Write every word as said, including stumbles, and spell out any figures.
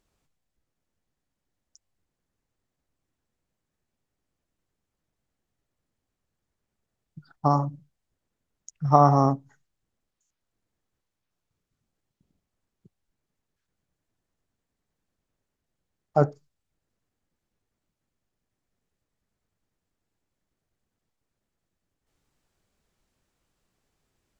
हाँ हाँ हाँ। अ-